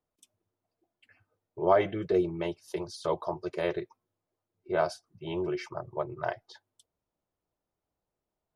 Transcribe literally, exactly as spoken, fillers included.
"Why do they make things so complicated?" he asked the Englishman one night.